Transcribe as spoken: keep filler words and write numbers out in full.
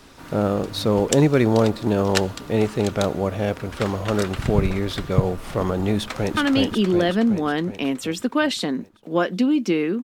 Uh, so anybody wanting to know anything about what happened from one hundred forty years ago from a newsprint... Deuteronomy eleven one answers the question, what do we do